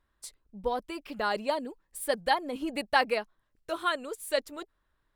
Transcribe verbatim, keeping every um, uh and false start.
ਬਹੁਤੇ ਖਿਡਾਰੀਆਂ ਨੂੰ ਸੱਦਾ ਨਹੀਂ ਦਿੱਤਾ ਗਿਆ। ਤੁਹਾਨੂੰ ਸੱਚਮੁੱਚ